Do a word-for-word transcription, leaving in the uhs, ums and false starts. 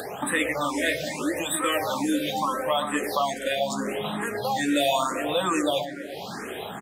taking on that. We just started a music project five thousand, and uh, literally like